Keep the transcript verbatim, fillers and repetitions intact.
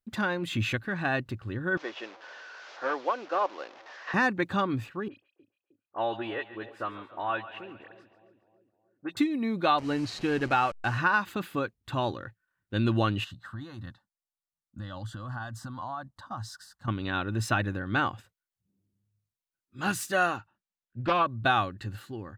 times she shook her head to clear her vision, her one goblin had become three, albeit with some odd changes. The two new goblins stood about a half a foot taller than the ones she created. They also had some odd tusks coming out of the side of their mouth. "Master!" Gob bowed to the floor.